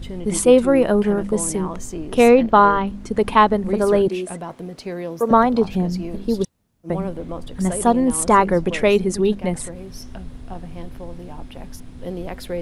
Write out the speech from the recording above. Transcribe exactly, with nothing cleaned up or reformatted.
the savory odor of the soup carried by to the cabin for the ladies reminded him that he was one of the most and a sudden stagger betrayed his weakness. Of, of a handful of the objects in the X-rays.